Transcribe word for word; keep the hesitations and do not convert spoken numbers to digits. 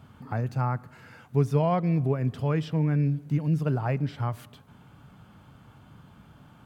Alltag, wo Sorgen, wo Enttäuschungen, die unsere Leidenschaft